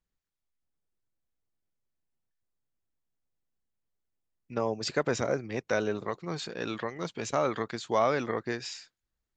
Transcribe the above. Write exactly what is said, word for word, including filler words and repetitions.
No, música pesada es metal, el rock no es, el rock no es pesado, el rock es suave, el rock es,